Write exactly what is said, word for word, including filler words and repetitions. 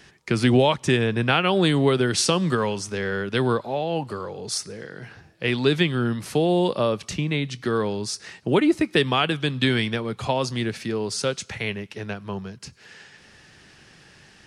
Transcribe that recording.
Because we walked in, and not only were there some girls there, there were all girls there. A living room full of teenage girls. And what do you think they might have been doing that would cause me to feel such panic in that moment?